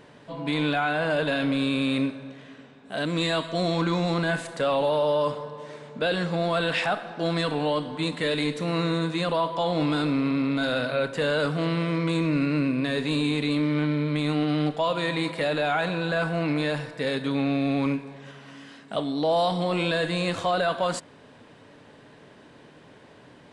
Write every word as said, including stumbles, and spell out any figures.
رب العالمين أم يقولون افتراه بل هو الحق من ربك لتنذر قوما ما أتاهم من نذير من قبلك لعلهم يهتدون الله الذي خلق